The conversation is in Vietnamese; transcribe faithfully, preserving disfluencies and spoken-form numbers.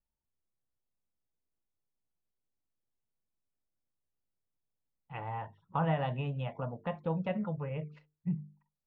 À, hóa ra là nghe nhạc là một cách trốn tránh công việc.